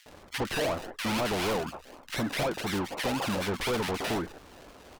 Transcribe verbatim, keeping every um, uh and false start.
The path, no matter road, can fight for the extension of equitable truth.